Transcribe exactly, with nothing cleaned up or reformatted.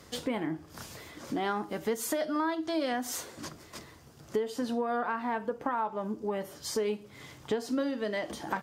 spinner. Now, if it's sitting like this, this is where I have the problem with, see, just moving it. I